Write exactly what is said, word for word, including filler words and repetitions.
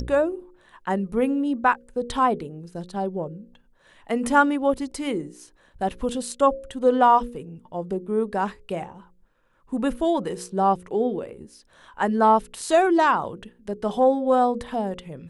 Go and bring me back the tidings that I want, and tell me what it is that put a stop to the laughing of the Gruagach Gaire, who before this laughed always, and laughed so loud that the whole world heard him.